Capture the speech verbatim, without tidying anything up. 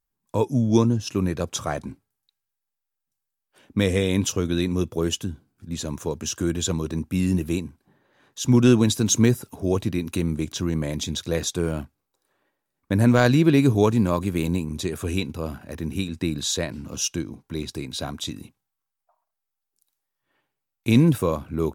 og ugerne slog netop tretten. Med hagen trykket ind mod brystet, ligesom for at beskytte sig mod den bidende vind, smuttede Winston Smith hurtigt ind gennem Victory Mansions glasdøre. Men han var alligevel ikke hurtig nok i vendingen til at forhindre, at en hel del sand og støv blæste ind samtidig. Indenfor lå